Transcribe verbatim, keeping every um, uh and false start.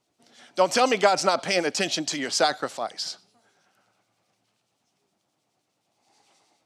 Don't tell me God's not paying attention to your sacrifice.